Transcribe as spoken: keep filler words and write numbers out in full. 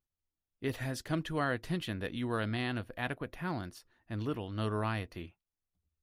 It has come to our attention that you are a man of adequate talents and little notoriety.